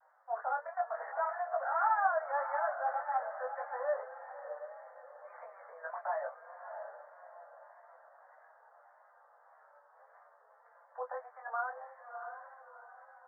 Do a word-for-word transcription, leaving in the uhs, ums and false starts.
Usahain naman. Dahil ito. Ay, ay, ay. Nakakalitan kasi eh. Easy, easy. Lamang tayo. Puta, easy naman.